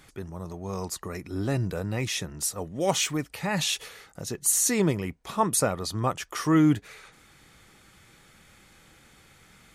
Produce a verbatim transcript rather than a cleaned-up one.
been one of the world's great lender nations, awash with cash as it seemingly pumps out as much crude